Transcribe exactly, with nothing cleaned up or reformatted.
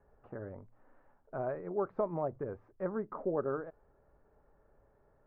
carrying. Uh, it works something like this. Every quarter,